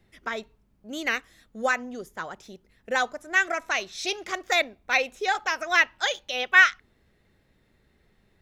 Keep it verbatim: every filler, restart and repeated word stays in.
ไปนี่นะวันหยุดเสาร์อาทิตย์เราก็จะนั่งรถไฟชินคันเซ็นไปเที่ยวต่างจังหวัดเอ้ยเก๋ปะ